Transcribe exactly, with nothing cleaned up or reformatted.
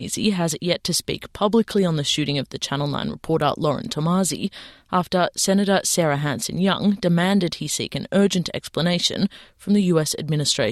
He has yet to speak publicly on the shooting of the Channel nine reporter Lauren Tomasi after Senator Sarah Hanson-Young demanded he seek an urgent explanation from the U S administration.